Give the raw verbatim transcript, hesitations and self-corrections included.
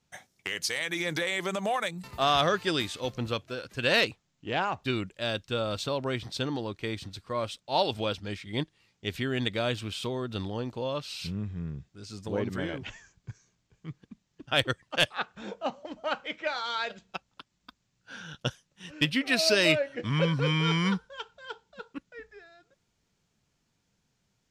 It's Andy and Dave in the morning. Uh, Hercules opens up the, today. Yeah. Dude, at uh, Celebration Cinema locations across all of West Michigan. If you're into guys with swords and loincloths, mm-hmm. this is the Wait one for you. I heard that. Oh, my God. Did you just oh say, mm-hmm?